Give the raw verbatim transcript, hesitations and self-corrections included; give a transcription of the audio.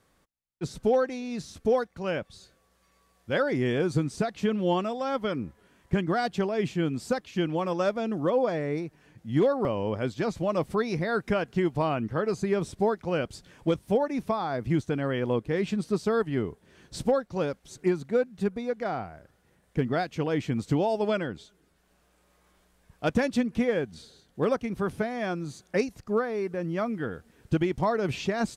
Sporty Sport Clips. There he is in Section one eleven. Congratulations, Section one eleven, Row A. Your row has just won a free haircut coupon courtesy of Sport Clips with forty-five Houston area locations to serve you. Sport Clips is good to be a guy. Congratulations to all the winners. Attention kids, we're looking for fans eighth grade and younger to be part of Shasta